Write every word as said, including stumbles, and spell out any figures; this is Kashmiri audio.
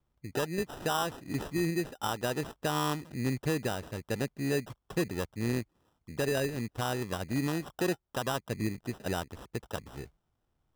Zedlik saas islilik agaristan nintega saltanatiyag hidratni Daryal intar radiman kırık kadar kabilitis alakasıt kabzi.